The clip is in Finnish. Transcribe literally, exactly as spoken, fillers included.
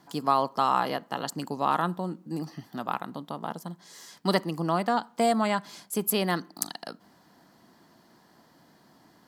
väkivaltaa ja tällaista niin kuin vaarantuntua, no vaarantuntua on väärä sana, mutta niin kuin noita teemoja. Sitten siinä